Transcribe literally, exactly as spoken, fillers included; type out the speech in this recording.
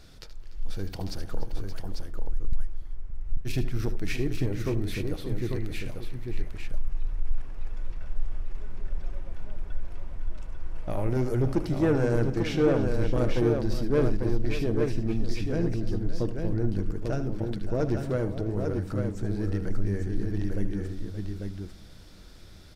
Ça fait trente-cinq ans, ça fait trente-cinq ans à peu près. J'ai toujours pêché, puis un jour je me suis aperçu que j'étais pêcheur. pêcheur. Alors le, le quotidien d'un pêcheur, c'est pas la période de Cybèle, la période de pêcher avec c'est même de Cybèle, donc il n'y avait pas de problème de quota, n'importe quoi. Des fois, on faisait des vagues, il y avait des vagues de